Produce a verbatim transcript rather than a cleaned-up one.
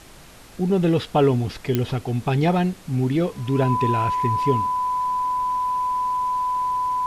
Uno de los palomos que los acompañaban murió durante la ascensión.